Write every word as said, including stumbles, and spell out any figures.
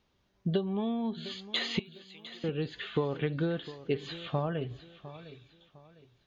The most serious risk for riggers is falling.